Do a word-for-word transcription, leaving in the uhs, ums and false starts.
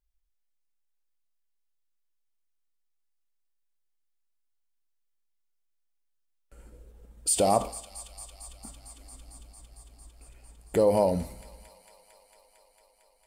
Stop. Go home.